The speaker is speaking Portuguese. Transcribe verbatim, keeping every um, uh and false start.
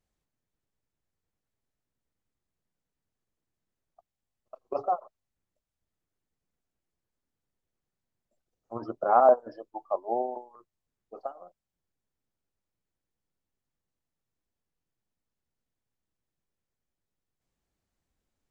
Gostava de praia, de bom calor. Gostava?